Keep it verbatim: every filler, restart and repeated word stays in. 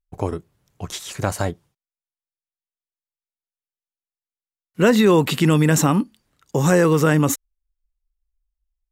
起こる。お聞きください。ラジオをお聞きの皆さん、おはようございます。